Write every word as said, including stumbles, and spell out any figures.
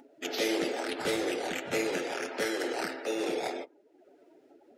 Alien, alien, alien, alien.